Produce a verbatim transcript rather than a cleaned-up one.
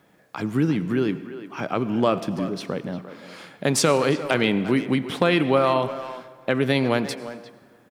I really, really, really, I would love to do this right now. And so, I mean, we, we played well. Everything went